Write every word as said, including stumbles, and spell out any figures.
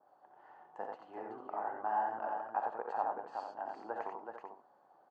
that you are a man of adequate talents and little, little